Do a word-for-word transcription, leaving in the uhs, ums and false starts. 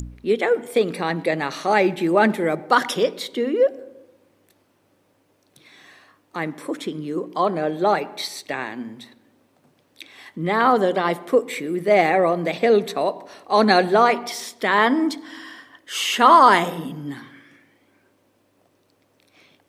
You don't think I'm going to hide you under a bucket, do you? I'm putting you on a light stand. Now that I've put you there on the hilltop on a light stand, shine.